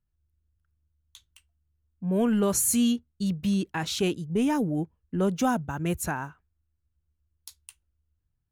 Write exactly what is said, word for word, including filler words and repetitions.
Mò ń lọ sí ibi àṣẹ ìgbéyàwó lọ́jọ́ Àbámẹ́ta.